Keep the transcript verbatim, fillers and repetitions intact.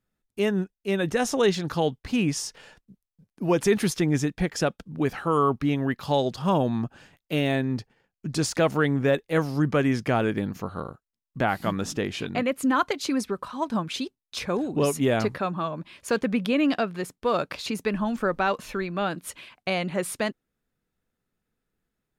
in in A Desolation Called Peace, what's interesting is it picks up with her being recalled home and discovering that everybody's got it in for her back on the station. And it's not that she was recalled home. She chose well, yeah. to come home. So at the beginning of this book, she's been home for about three months and has spent